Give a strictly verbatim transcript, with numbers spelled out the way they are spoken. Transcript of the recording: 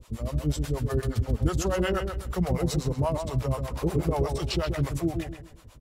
Now, this is a very good point. This right here, come on, this is a monster doctor. No, it's a check in the food.